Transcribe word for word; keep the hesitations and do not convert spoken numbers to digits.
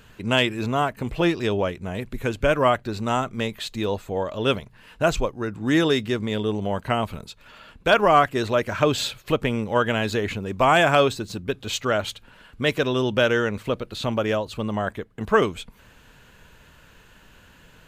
Night is not completely a white knight because Bedrock does not make steel for a living. That's what would really give me a little more confidence. Bedrock is like a house flipping organization. They buy a house that's a bit distressed, make it a little better, and flip it to somebody else when the market improves.